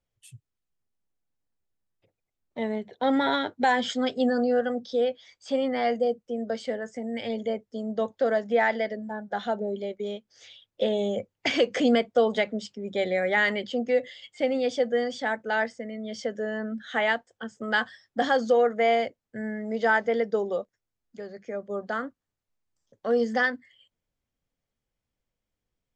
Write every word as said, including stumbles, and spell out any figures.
Evet ama ben şuna inanıyorum ki senin elde ettiğin başarı, senin elde ettiğin doktora diğerlerinden daha böyle bir e, kıymetli olacakmış gibi geliyor. Yani çünkü senin yaşadığın şartlar, senin yaşadığın hayat aslında daha zor ve mm, mücadele dolu gözüküyor buradan. O yüzden